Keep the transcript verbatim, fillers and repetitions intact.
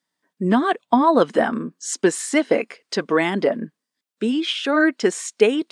Not all of them specific to Brandon. Be sure to stay